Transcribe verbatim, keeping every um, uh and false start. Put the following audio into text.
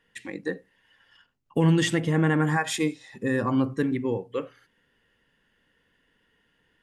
çalışmaydı. Onun dışındaki hemen hemen her şey e, anlattığım gibi oldu.